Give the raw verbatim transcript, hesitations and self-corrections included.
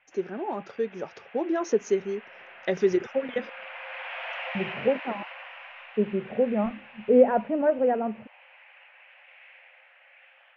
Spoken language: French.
C'était vraiment un truc, genre trop bien cette série. Elle faisait trop rire. Mais trop ça, c'était trop bien et après moi je regarde un truc